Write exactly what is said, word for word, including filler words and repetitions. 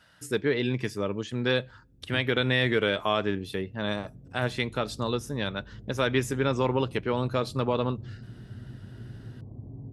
yapıyor, elini kesiyorlar. Bu şimdi kime göre neye göre adil bir şey. Yani her şeyin karşına alırsın yani. Mesela birisi birine zorbalık yapıyor. Onun karşısında bu adamın